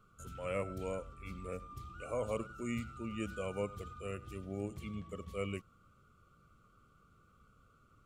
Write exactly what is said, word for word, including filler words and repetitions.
फरमाया हुआ इल्म है। यहाँ हर कोई तो ये दावा करता है कि वो इल्म करता है, लेकिन